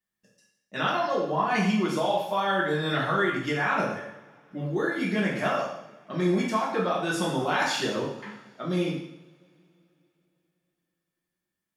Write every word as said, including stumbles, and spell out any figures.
And I don't know why he was all fired and in a hurry to get out of there. Well, where are you going to go? I mean, we talked about this on the last show. I mean,